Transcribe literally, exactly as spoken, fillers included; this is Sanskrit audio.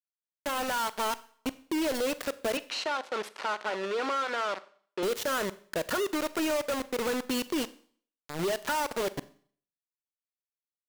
शालाः वित्तीयलेखपरीक्षासंस्थाः नियमानां तेषां कथं दुरुपयोगं कुर्वन्ति इति यथा भवति।